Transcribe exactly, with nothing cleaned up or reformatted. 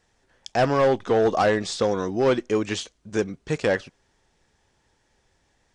emerald, gold, iron, stone, or wood, it would just, the pickaxe